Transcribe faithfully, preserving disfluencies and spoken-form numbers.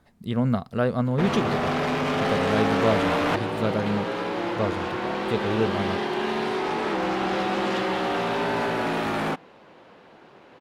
いろんなライブ、あの YouTube とか、ライブバージョンとか、弾き語りのバージョンとか、結構いろいろ上がって